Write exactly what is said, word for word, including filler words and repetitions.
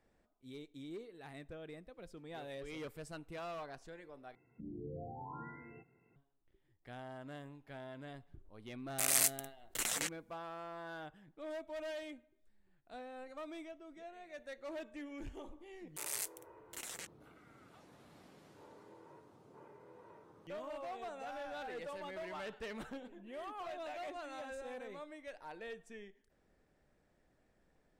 Y, y la gente de Oriente presumía yo de fui, eso. Yo fui a Santiago de vacaciones y cuando... Canan, canan, oye, ma, dime pa, coge por ahí. Eh, mami, ¿qué tú quieres? Que te coge el tiburón. Yo, toma, toma, dale, dale. Ese toma, es mi toma. primer tema. Yo, toma, toma, dale, dale, mami, que... Alexi.